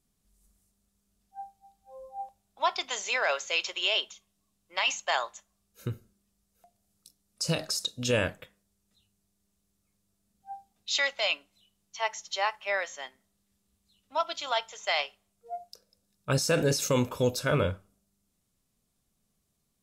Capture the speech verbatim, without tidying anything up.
What did the zero say to the eight? Nice belt. Text Jack. Sure thing. Text Jack Garrison. What would you like to say? I sent this from Cortana.